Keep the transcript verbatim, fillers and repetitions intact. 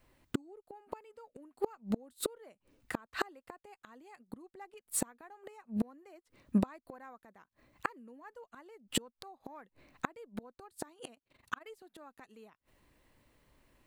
Tour company ᱫᱚ ᱩᱱᱠᱩᱣᱟᱜ ᱵᱳᱨᱥᱩᱨ ᱨᱮ ᱠᱟᱛᱷᱟ ᱞᱮᱠᱟᱛᱮ ᱟᱞᱮᱭᱟᱜ ᱜᱨᱩᱯ ᱞᱟᱹᱜᱤᱫ ᱥᱟᱜᱟᱲᱚᱢ ᱨᱮᱭᱟᱜ ᱵᱚᱱᱫᱮᱡ ᱵᱟᱭ ᱠᱚᱨᱟᱣ ᱟᱠᱟᱫᱟ ᱟᱨ ᱱᱚᱶᱟ ᱫᱚ ᱟᱞᱮ ᱡᱚᱛᱚ ᱦᱚᱲ ᱟᱹᱰᱤ ᱵᱚᱛᱚᱨ ᱥᱟᱹᱦᱤᱡᱼᱮ ᱟᱹᱲᱤᱥ ᱦᱚᱪᱚ ᱟᱠᱟᱫ ᱞᱮᱭᱟ ᱾